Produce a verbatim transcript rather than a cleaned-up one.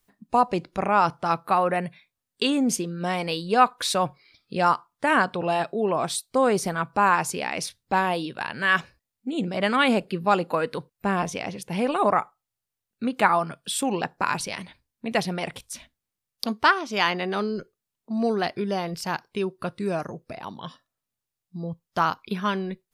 Papit praattaa kauden ensimmäinen jakso, ja tää tulee ulos toisena pääsiäispäivänä. Niin meidän aihekin valikoitu pääsiäisestä. Hei Laura, mikä on sulle pääsiäinen? Mitä se merkitsee? No, pääsiäinen on mulle yleensä tiukka työrupeama, mutta ihan